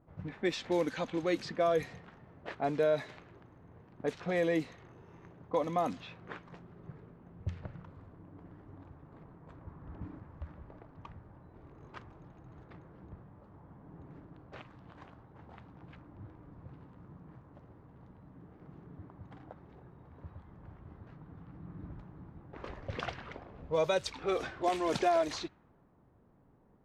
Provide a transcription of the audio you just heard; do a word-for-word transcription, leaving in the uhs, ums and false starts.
The fish spawned a couple of weeks ago, and uh, they've clearly gotten a munch. Well, I've had to put one rod down. It's just